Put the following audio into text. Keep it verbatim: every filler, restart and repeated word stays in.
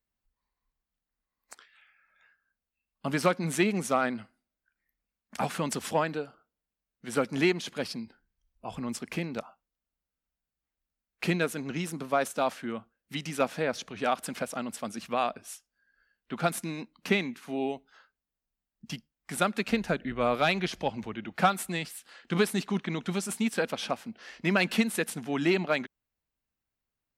Und wir sollten ein Segen sein, auch für unsere Freunde. Wir sollten Leben sprechen, auch in unsere Kinder. Kinder sind ein Riesenbeweis dafür, wie dieser Vers, Sprüche achtzehn, Vers einundzwanzig, wahr ist. Du kannst ein Kind, wo die gesamte Kindheit über reingesprochen wurde, du kannst nichts, du bist nicht gut genug, du wirst es nie zu etwas schaffen. Nimm ein Kind setzen, wo Leben reingesprochen